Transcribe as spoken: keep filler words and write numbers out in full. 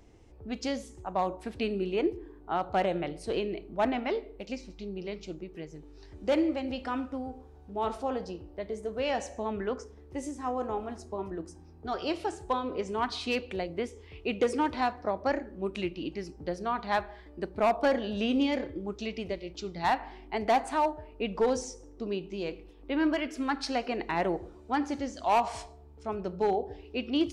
which is about fifteen million uh, per ml. So in one milliliter, at least fifteen million should be present. Then when we come to morphology, that is the way a sperm looks, this is how a normal sperm looks. Now if a sperm is not shaped like this, it does not have proper motility, it is does not have the proper linear motility that it should have, and that's how it goes to meet the egg. Remember, it's much like an arrow. Once it is off from the bow, it needs